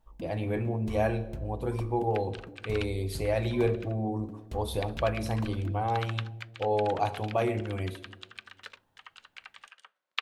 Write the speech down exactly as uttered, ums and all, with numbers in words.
a nivel mundial, un otro equipo, eh, sea Liverpool o sea un Paris Saint-Germain o hasta un Bayern Múnich.